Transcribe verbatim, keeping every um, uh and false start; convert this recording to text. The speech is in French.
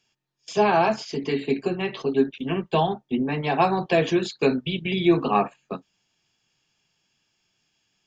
Saas s'était fait connaître depuis longtemps d'une manière avantageuse comme bibliographe.